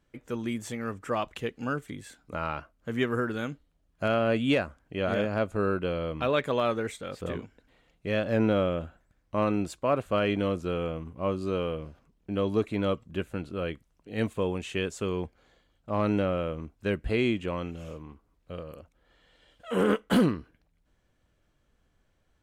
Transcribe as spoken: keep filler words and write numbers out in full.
like the lead singer of Dropkick Murphys. Ah. Have you ever heard of them? Uh, yeah. Yeah, yeah. I have heard. Um, I like a lot of their stuff, so, too. Yeah, and uh, on Spotify, you know, the, I was, uh, you know, looking up different, like, info and shit. So on uh, their page on... Um, uh,